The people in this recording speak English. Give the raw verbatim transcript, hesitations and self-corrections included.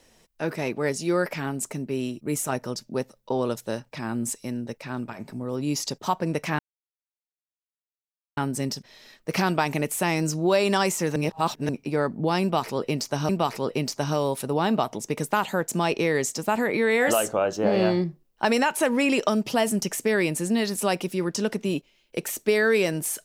Okay, whereas your cans can be recycled with all of the cans in the can bank, and we're all used to popping the cans into the can bank, and it sounds way nicer than you popping your wine bottle into the wine bottle into the hole for the wine bottles, because that hurts my ears. Does that hurt your ears? Likewise, yeah, mm. yeah. I mean, that's a really unpleasant experience, isn't it? It's like if you were to look at the experience